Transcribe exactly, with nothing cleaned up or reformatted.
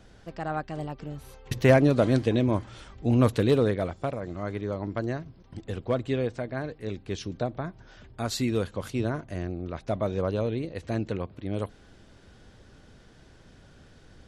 de Caravaca de la Cruz. Este año también tenemos un hostelero de Calasparra que nos ha querido acompañar, el cual quiero destacar el que su tapa ha sido escogida en las tapas de Valladolid, está entre los primeros